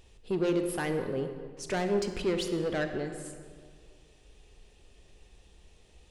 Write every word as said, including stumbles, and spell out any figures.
He waited silently, striving to pierce through the darkness.